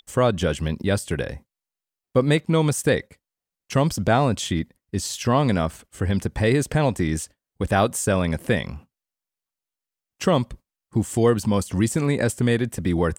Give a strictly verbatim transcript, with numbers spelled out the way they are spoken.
fraud judgment yesterday. But make no mistake, Trump's balance sheet is strong enough for him to pay his penalties without selling a thing. Trump, who Forbes most recently estimated to be worth